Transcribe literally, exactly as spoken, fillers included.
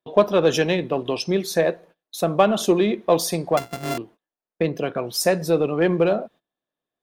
El quatre de gener del dos mil set se'n van assolir els cinquanta mil, mentre que el setze de novembre